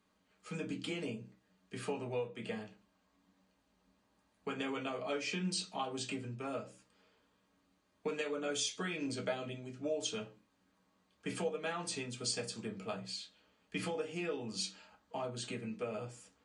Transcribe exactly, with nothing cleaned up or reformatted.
from the beginning, before the world began. When there were no oceans, I was given birth. When there were no springs abounding with water, before the mountains were settled in place, before the hills, I was given birth.